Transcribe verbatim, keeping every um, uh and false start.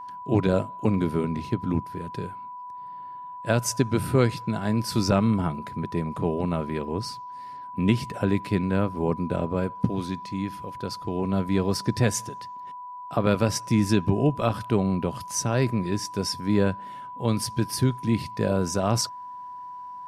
oder ungewöhnliche Blutwerte. Ärzte befürchten einen Zusammenhang mit dem Coronavirus. Nicht alle Kinder wurden dabei positiv auf das Coronavirus getestet. Aber was diese Beobachtungen doch zeigen, ist, dass wir uns bezüglich der SARS